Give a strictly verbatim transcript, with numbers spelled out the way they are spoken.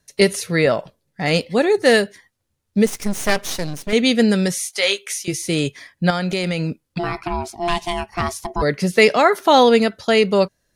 it's real, right? What are the misconceptions, maybe even the mistakes you see non-gaming marketers making across the board? Because they are following a playbook